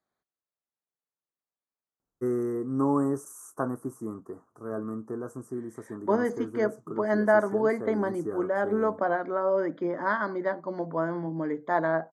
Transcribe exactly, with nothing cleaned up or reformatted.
Eh, no es tan eficiente. Realmente la sensibilización, Vos digamos que decís desde la que psicología pueden dar social se ha vuelta y evidenciado manipularlo que para el lado de que, ah, mira cómo podemos molestar a